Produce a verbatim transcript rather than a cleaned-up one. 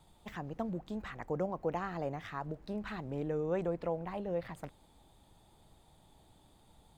ค่ะไม่ต้องบุ๊กิ้งผ่าน Agoda Agoda เลยนะคะบุ๊กิ้งผ่านเมย์เลยโดยตรงได้เลยค่ะ